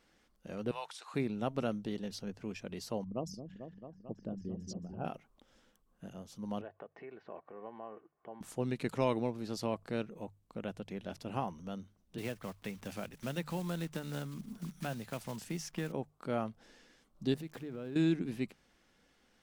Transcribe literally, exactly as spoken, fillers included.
Och det var också skillnad på den bilen som vi provkörde i somras och den bilen som är här. Så de har rättat till saker och de, har, de får mycket klagomål på vissa saker och rättar till efterhand. Men det är helt klart att det inte är färdigt. Men det kom en liten äh, människa från Fisker och äh, du fick kliva ur. Vi fick